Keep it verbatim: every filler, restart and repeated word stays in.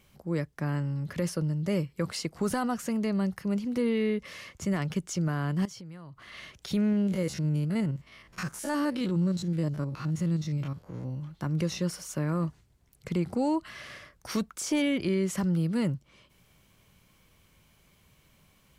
약간 그랬었는데 역시 고삼 학생들만큼은 힘들지는 않겠지만 하시며 김대중님은 박사학위 논문 준비한다고 밤새는 중이라고 남겨주셨었어요. 그리고 구칠일삼님은